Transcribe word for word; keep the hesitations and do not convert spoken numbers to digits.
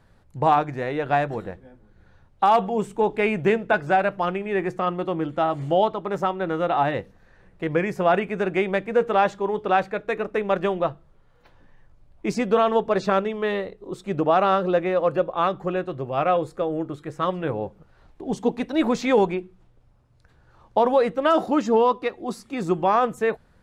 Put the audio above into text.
भाग जाए या गायब हो जाए। अब उसको कई दिन तक ज़ाहिर है पानी नहीं रेगिस्तान में तो मिलता, मौत अपने सामने नजर आए कि मेरी सवारी किधर गई, मैं किधर तलाश करूं, तलाश करते करते ही मर जाऊंगा। इसी दौरान वो परेशानी में उसकी दोबारा आंख लगे और जब आंख खुले तो दोबारा उसका ऊंट उसके सामने हो, तो उसको कितनी खुशी होगी। और वो इतना खुश हो कि उसकी जुबान से